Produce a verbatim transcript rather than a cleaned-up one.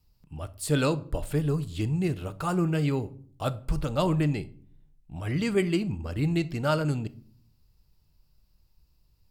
మత్స్యలో బఫేలో ఎన్ని రకాలున్నాయో అద్భుతంగా ఉండింది. మళ్ళీ వెళ్లి మరిన్ని తినాలనుంది.